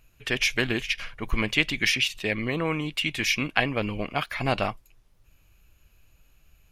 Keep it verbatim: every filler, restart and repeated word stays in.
Heritage Village dokumentiert die Geschichte der mennonitischen Einwanderung nach Kanada.